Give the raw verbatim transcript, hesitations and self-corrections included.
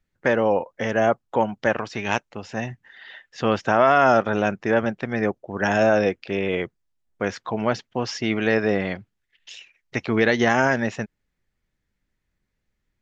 pero era con perros y gatos, ¿eh? So, estaba relativamente medio curada de que, pues, ¿cómo es posible de, de que hubiera ya en ese